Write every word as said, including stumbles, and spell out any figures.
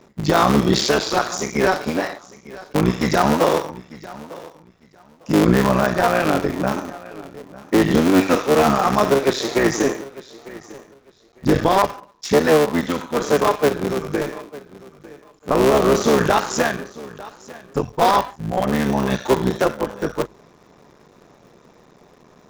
যে আমি বিশ্বাস রাখছি কি রাখি না, উনি কি জানলো কি উনি মনে হয় জানে না, ঠিক না? এই জন্যই তো কোরআন আমাদেরকে শিখাইছে যে বাপ ছেলে অভিযোগ করছে বাপের বিরুদ্ধে, আল্লাহ রাসূল ডাকছেন, তো বাপ মনে মনে কবিতা পড়তে পড়তে